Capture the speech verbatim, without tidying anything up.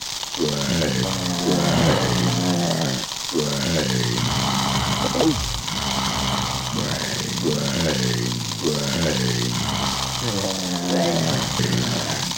Brain, brain, brain, brain.